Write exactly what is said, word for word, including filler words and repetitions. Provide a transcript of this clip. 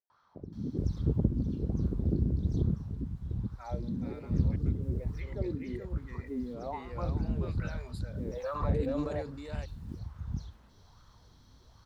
Porque llevaba un buen plan, o sea, eran varios días.